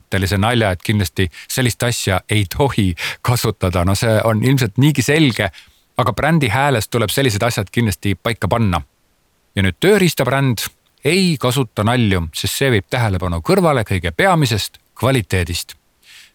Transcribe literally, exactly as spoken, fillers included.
mõttelise nalja, et kindlasti sellist asja ei tohi kasutada. No see on ilmselt niigi selge, aga brändi häälest tuleb sellised asjad kindlasti paika panna. Ja nüüd tööriistabränd ei kasuta nalju, sest see viib tähelepanu kõrvale kõige peamisest kvaliteedist.